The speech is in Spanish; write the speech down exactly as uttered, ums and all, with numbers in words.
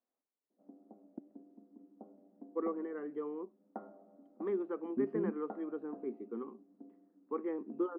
Por lo general yo me gusta como que tener los libros en físico, ¿no? Porque durante